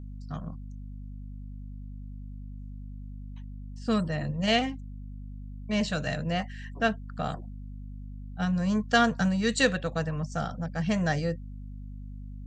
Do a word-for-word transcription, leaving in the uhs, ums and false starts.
あ、そうだよね。名所だよね。なんか、あの、インターン、あの、YouTube とかでもさ、なんか変な